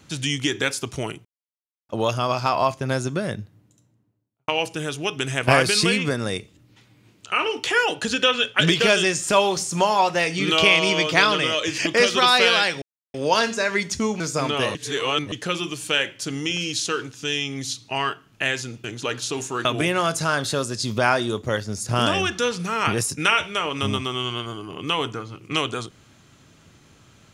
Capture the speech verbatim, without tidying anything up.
do you get? That's the point. Well, how how often has it been? How often has what been? Have has I been late? Has she been late? I don't count because it doesn't. Because it doesn't, it's so small that you no, can't even count no, no, no. it. It's, it's probably fact, like once every two or something. No, because of the fact, to me, certain things aren't as in things. Like, so for example, uh, being on time shows that you value a person's time. No, it does not. Yes. Not, no, no, no, no, no, no, no, no, no, no, it doesn't. No, it doesn't.